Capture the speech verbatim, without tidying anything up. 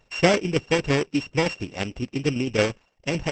Star in the photo is mostly empty in the middle and has